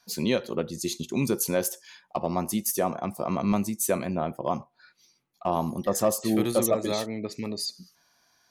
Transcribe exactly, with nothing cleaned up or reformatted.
funktioniert oder die sich nicht umsetzen lässt, aber man sieht es ja am, man sieht's ja am Ende einfach an. Ähm, und das hast du. Ich würde sogar sagen, dass man das